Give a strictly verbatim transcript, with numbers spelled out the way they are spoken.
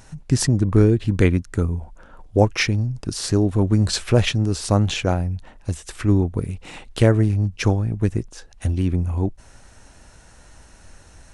Kissing the bird, he bade it go, watching the silver wings flash in the sunshine as it flew away, carrying joy with it and leaving hope.